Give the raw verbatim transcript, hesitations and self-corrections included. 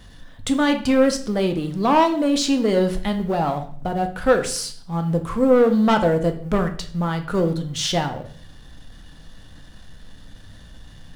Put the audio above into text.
To my dearest lady, long may she live and well, but a curse on the cruel mother that burnt my golden shell.